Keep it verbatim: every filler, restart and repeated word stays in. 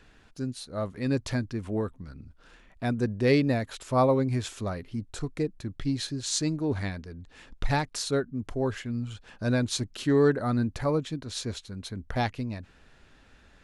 of inattentive workmen, and the day next following his flight he took it to pieces single-handed, packed certain portions, and then secured unintelligent assistance in packing and